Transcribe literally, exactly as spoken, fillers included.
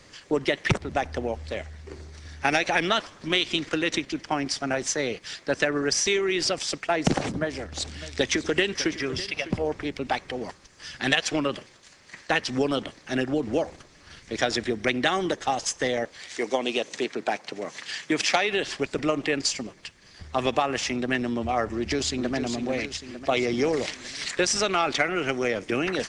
would get people back to work there. And I, I'm not making political points when I say that there are a series of supply-side measures that you could introduce to get more people back to work. And that's one of them. That's one of them. And it would work. Because if you bring down the costs there, you're going to get people back to work. You've tried it with the blunt instrument of abolishing the minimum or reducing the minimum wage by a euro. This is an alternative way of doing it.